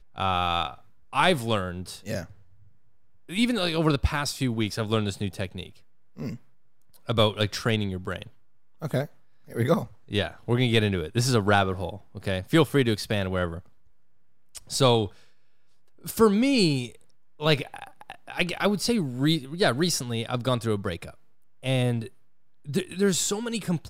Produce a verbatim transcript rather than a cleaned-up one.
uh, I've learned, yeah, even like over the past few weeks, I've learned this new technique mm. about like training your brain. Okay, here we go. Yeah, we're gonna get into it. This is a rabbit hole. Okay, feel free to expand wherever. So, for me, like, I, I would say, re yeah, recently I've gone through a breakup, and th there's so many compl